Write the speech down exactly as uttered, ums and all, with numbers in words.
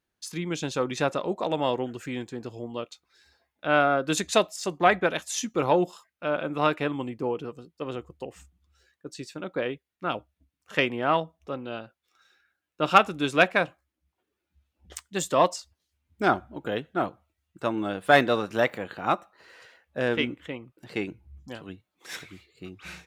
streamers en zo, die zaten ook allemaal rond de vierentwintighonderd. Uh, dus ik zat, zat blijkbaar echt super hoog. Uh, en dat had ik helemaal niet door. Dat was, dat was ook wel tof. Ik had zoiets van, oké, okay, nou, geniaal. Dan, uh, dan gaat het dus lekker. Dus dat. Nou, oké. Okay. Nou, dan uh, fijn dat het lekker gaat. Um, ging, ging. Ging, ja. sorry. sorry ging.